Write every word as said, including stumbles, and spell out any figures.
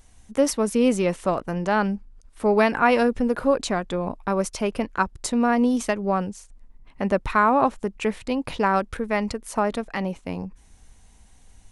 This was easier thought than done, for when I opened the courtyard door, I was taken up to my knees at once, and the power of the drifting cloud prevented sight of anything.